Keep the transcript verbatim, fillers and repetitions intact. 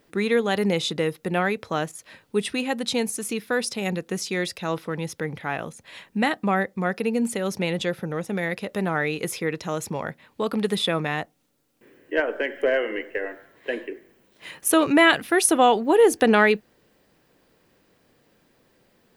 breeder-led initiative, Benari Plus, which we had the chance to see firsthand at this year's California Spring Trials. Matt Mart, Marketing and Sales Manager for North America at Benari, is here to tell us more. Welcome to the show, Matt. Yeah, thanks for having me, Karen. Thank you. So, Matt, first of all, what is Benari